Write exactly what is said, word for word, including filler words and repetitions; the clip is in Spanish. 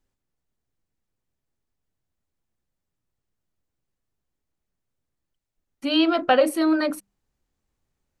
Sí, me parece una